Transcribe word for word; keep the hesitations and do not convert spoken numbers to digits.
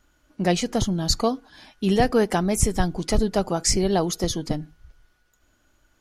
Gaixotasun asko hildakoek ametsetan kutsatutakoak zirela uste zuten.